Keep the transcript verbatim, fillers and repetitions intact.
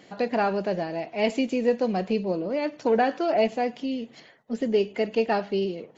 पे खराब होता जा रहा है। ऐसी चीजें तो मत ही बोलो यार, थोड़ा तो ऐसा कि उसे देख करके काफी